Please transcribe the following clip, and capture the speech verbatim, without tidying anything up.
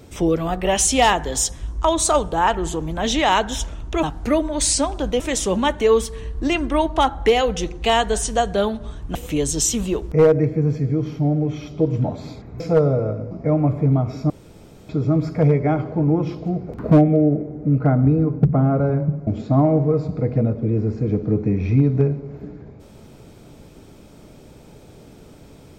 foram agraciadas ao saudar os homenageados. A promoção da defensor Matheus lembrou o papel de cada cidadão na defesa civil. É, a defesa civil somos todos nós. Essa é uma afirmação que precisamos carregar conosco como um caminho para salvas, para que a natureza seja protegida,